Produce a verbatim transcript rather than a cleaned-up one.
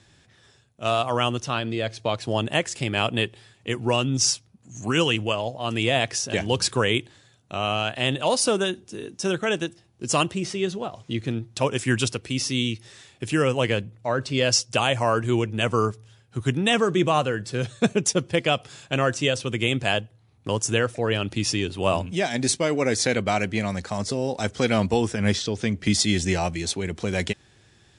uh, around the time the Xbox One X came out, and it it runs really well on the X and yeah. looks great. Uh, and also, that to their credit, that it's on P C as well. You can to- if you're just a P C, if you're a, like a R T S diehard who would never, who could never be bothered to to pick up an R T S with a gamepad. Well, it's there for you on P C as well. Yeah, and despite what I said about it being on the console, I've played it on both, and I still think P C is the obvious way to play that game.